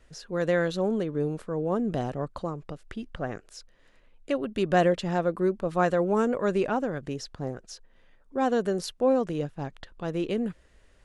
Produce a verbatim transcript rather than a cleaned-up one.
where there is only room for one bed or clump of peat plants, it would be better to have a group of either one or the other of these plants, rather than spoil the effect by the in